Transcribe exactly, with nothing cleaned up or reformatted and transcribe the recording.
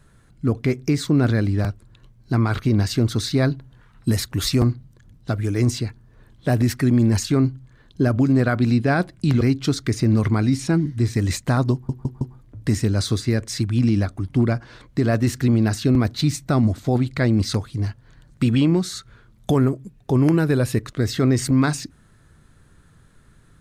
lo que es una realidad: la marginación social, la exclusión, la violencia, la discriminación, la vulnerabilidad y los derechos que se normalizan desde el Estado, desde la sociedad civil y la cultura de la discriminación machista, homofóbica y misógina. Vivimos con, con una de las expresiones más